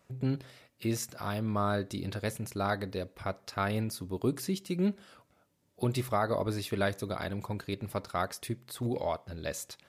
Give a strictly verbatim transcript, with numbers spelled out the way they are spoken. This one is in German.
ist einmal die Interessenslage der Parteien zu berücksichtigen und die Frage, ob es sich vielleicht sogar einem konkreten Vertragstyp zuordnen lässt.